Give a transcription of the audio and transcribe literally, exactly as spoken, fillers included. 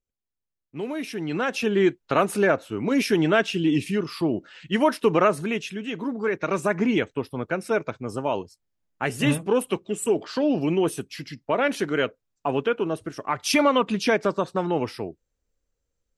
Но мы еще не начали трансляцию, мы еще не начали эфир-шоу. И вот, чтобы развлечь людей, грубо говоря, это разогрев, то, что на концертах называлось. А здесь mm-hmm. просто кусок шоу выносят чуть-чуть пораньше, говорят, а вот это у нас пришло. А чем оно отличается от основного шоу?